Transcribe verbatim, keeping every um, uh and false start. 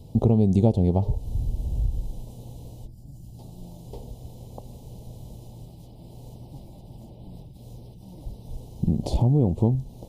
그러면 네가 정해봐. 음, 사무용품?